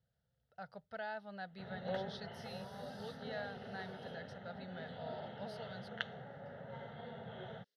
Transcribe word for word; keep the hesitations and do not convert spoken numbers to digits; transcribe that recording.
ako právo na bývanie, že všetci ľudia, najmä teda, ak sa bavíme o, o Slovensku,